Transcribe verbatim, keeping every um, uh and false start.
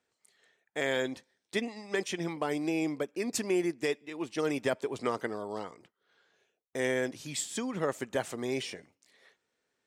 and didn't mention him by name, but intimated that it was Johnny Depp that was knocking her around. And he sued her for defamation.